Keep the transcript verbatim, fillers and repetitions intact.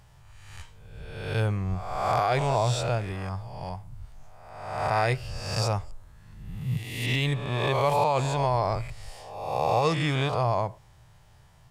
Øhm, der er ikke nogen af os, der er læger, og der er ikke, altså, egentlig, det er bare for ligesom at rådgive lidt og